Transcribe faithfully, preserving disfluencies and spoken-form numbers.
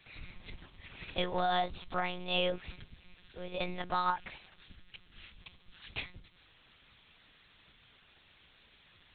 It was brand new. It was in the box.